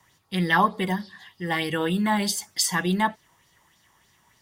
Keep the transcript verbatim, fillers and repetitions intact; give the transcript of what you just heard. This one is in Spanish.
En la ópera, la heroína es Sabina